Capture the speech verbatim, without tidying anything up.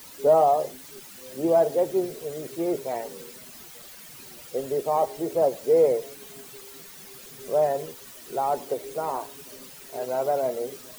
So, you are getting initiation in this auspicious day when Lord Krishna and Radharani